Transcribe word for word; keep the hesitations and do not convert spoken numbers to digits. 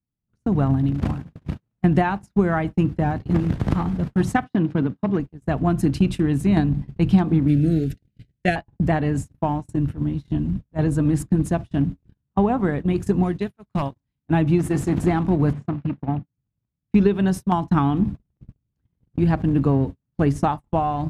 so well anymore. And that's where I think that in uh, the perception for the public is that once a teacher is in, they can't be removed. That that is false information. That is a misconception. However, it makes it more difficult. And I've used this example with some people. If you live in a small town, you happen to go play softball